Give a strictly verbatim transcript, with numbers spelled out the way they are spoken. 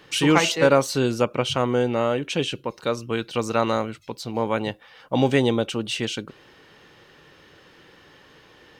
Już teraz zapraszamy na jutrzejszy podcast, bo jutro z rana już podsumowanie, omówienie meczu dzisiejszego.